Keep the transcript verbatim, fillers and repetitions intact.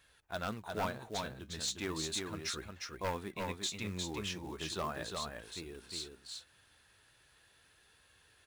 an unquiet and mysterious country of inextinguishable desires and fears.